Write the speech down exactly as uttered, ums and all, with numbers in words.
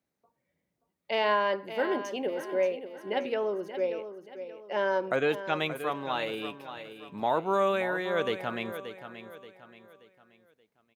And Vermentino was great, Nebbiolo was great. Um Are those coming from, like, Marlboro area? Are they coming